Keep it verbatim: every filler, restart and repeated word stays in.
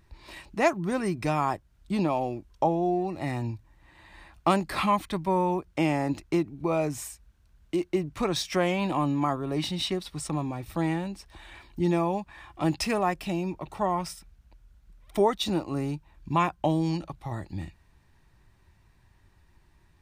That really got, you know, old and uncomfortable, and it was, it, it put a strain on my relationships with some of my friends, you know, until I came across, fortunately, my own apartment.